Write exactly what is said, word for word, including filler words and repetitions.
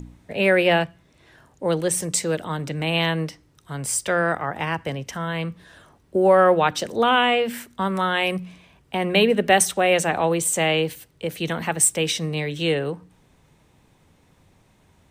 area, or listen to it on demand on Stir, our app, anytime, or watch it live online. And maybe the best way, as I always say, if, if you don't have a station near you,